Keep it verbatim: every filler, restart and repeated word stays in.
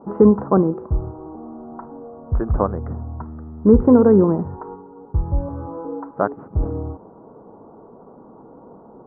Gin Tonic. Gin Tonic. Mädchen oder Junge? Sag ich nicht.